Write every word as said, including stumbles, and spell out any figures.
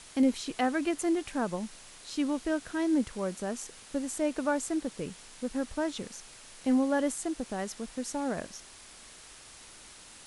and if she ever gets into trouble, she will feel kindly towards us for the sake of our sympathy with her pleasures, and will let us sympathize with her sorrows.